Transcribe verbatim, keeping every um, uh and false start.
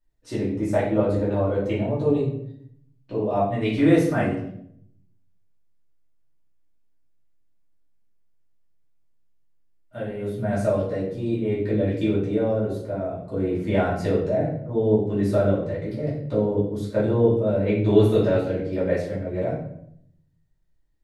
अच्छी लगती, psychological horror थी ना वो थोड़ी। तो आपने देखी हुई है स्माइल? अरे उसमें ऐसा होता है कि एक लड़की होती है और उसका कोई फियांसे होता है, वो पुलिस वाला होता है, ठीक है। तो उसका जो अ, एक दोस्त होता है उस लड़की का, बेस्ट फ्रेंड वगैरह।